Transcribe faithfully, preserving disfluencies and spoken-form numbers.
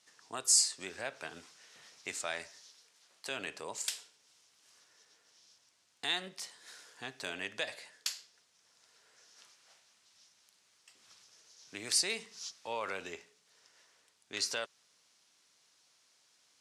what will happen if I turn it off and I turn it back? Do you see? Already we start